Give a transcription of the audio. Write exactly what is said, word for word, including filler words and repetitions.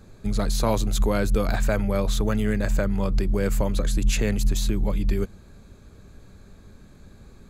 Things like saws and squares don't F M well, so when you're in F M mode the waveforms actually change to suit what you're doing.